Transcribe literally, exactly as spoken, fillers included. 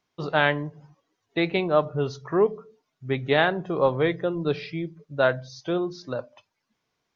and, taking up his crook, began to awaken the sheep that still slept.